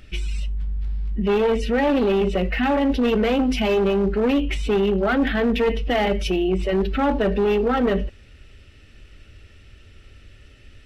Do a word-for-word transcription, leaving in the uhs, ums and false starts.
The Israelis are currently maintaining Greek C one thirties and probably one of